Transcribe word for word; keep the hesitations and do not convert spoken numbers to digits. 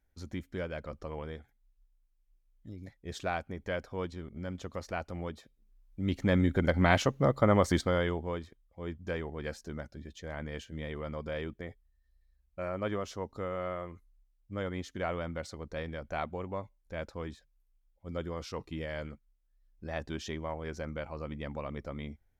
pozitív példákat tanulni. Igen. És látni, tehát, hogy nem csak azt látom, hogy mik nem működnek másoknak, hanem azt is nagyon jó, hogy, hogy de jó, hogy ezt ő meg tudja csinálni, és hogy milyen jó lenne oda eljutni. Uh, nagyon sok, uh, nagyon inspiráló ember szokott eljönni a táborba, tehát, hogy, hogy nagyon sok ilyen lehetőség van, hogy az ember hazavigyen valamit, ami,